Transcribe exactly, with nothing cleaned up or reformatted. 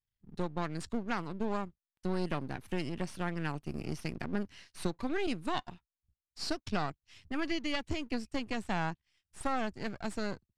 då barnen i skolan, och då, då är de där, för restaurangen och allting är stängda. Men så kommer det ju vara. Såklart. Nej, men det är det jag tänker, så tänker jag så här, för att, alltså,